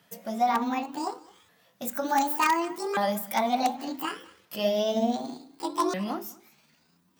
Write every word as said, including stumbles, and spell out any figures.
después de la muerte. Es como esta última descarga eléctrica que, que tenemos.